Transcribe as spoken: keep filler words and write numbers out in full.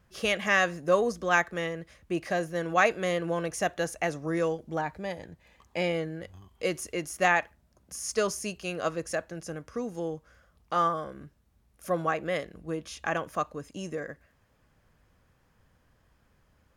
can't have those black men because then white men won't accept us as real black men. And it's it's that still seeking of acceptance and approval um, from white men, which I don't fuck with either.